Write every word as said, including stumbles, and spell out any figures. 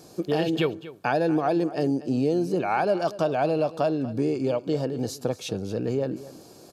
يعني جو على المعلم أن ينزل على الأقل على الأقل بيعطيها الانستركشنز اللي هي